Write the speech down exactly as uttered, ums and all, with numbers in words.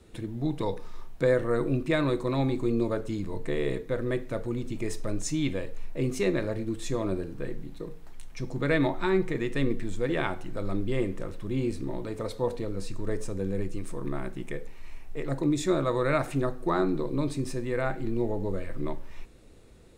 Tributo per un piano economico innovativo che permetta politiche espansive e insieme alla riduzione del debito. Ci occuperemo anche dei temi più svariati, dall'ambiente al turismo, dai trasporti alla sicurezza delle reti informatiche, e la Commissione lavorerà fino a quando non si insedierà il nuovo governo.